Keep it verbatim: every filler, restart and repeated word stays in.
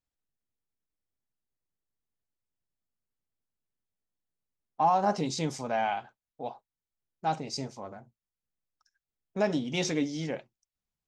哦，那挺幸福的哎，哇，那挺幸福的。那你一定是个 E 人。